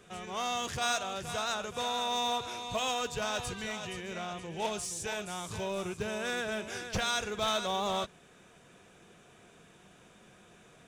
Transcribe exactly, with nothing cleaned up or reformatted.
آخر از ارباب حاجت میگیرم، غصه نخورده کربلا.